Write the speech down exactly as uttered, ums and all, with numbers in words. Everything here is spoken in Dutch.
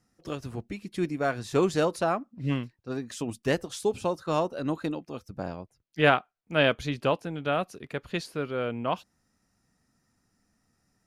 opdrachten voor Pikachu, die waren zo zeldzaam, hmm. dat ik soms dertig stops had gehad en nog geen opdrachten bij had. Ja, nou ja, precies dat inderdaad. Ik heb gisteren uh, nacht